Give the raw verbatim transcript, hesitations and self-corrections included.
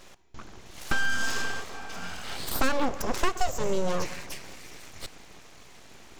Салют, выходи за меня.